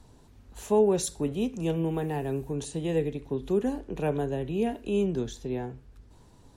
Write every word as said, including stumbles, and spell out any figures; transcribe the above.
Fou escollit i el nomenaren conseller d'Agricultura, Ramaderia i Indústria.